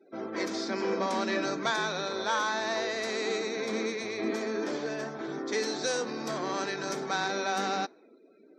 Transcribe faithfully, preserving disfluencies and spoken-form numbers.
It's the morning of my life. 'Tis the morning of my life.